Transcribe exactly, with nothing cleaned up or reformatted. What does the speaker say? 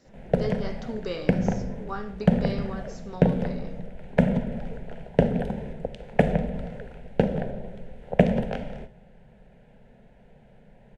Then there are two bears. One big bear, one small bear.